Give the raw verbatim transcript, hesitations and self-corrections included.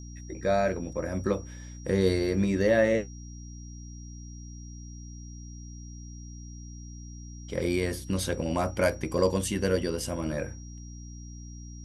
explicar, como por ejemplo, eh, mi idea es que ahí es, no sé, como más práctico, lo considero yo de esa manera.